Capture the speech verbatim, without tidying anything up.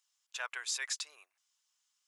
Chapter sixteen.